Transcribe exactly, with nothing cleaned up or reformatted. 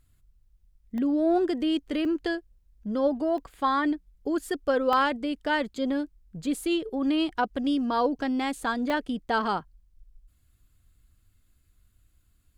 Luong दी त्रीमत, नोगोक फान, उस परोआर दे घर च न जिसी उ'नें अपनी माऊ कन्नै सांझा कीता हा।